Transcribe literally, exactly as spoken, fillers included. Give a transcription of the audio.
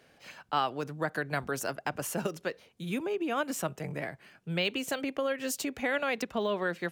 uh, with record numbers of episodes, but you may be onto something there. Maybe some people are just too paranoid to pull over if you're